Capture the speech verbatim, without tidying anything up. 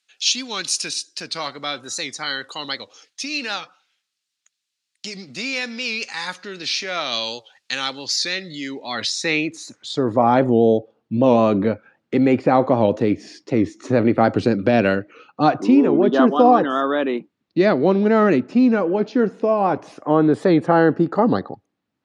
She wants to, to talk about at the same time, Carmichael. Tina, D M me after the show, and I will send you our Saints Survival mug. It makes alcohol taste taste seventy-five percent better. Uh, Tina, Ooh, what's your thoughts? One winner already. Yeah, one winner already. Tina, what's your thoughts on the Saints hiring Pete Carmichael?